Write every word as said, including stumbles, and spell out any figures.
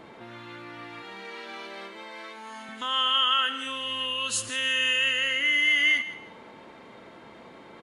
Agnus Dei.